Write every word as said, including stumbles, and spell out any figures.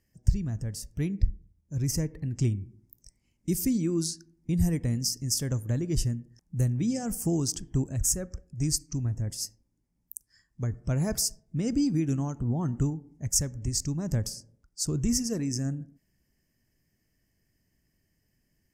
Three methods: print, reset and clean. If we use inheritance instead of delegation, then we are forced to accept these two methods. But perhaps maybe we do not want to accept these two methods. So this is a reason